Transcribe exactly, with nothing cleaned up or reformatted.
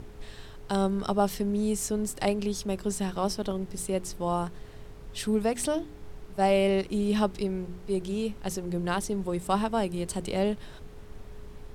Ähm, aber für mich sonst eigentlich meine größte Herausforderung bis jetzt war Schulwechsel, weil ich habe im B G, also im Gymnasium, wo ich vorher war, ich gehe jetzt H T L,